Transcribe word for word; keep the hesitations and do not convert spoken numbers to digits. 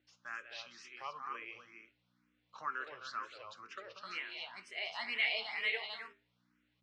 that she's probably cornered herself into a church. Yeah, yeah. It's, I mean, I, and I don't, I don't